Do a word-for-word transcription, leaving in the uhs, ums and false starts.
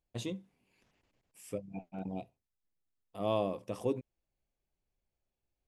ماشي. ف اه تاخد